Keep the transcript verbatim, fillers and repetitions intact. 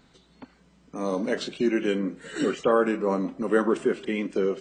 um, executed in or started on November fifteenth of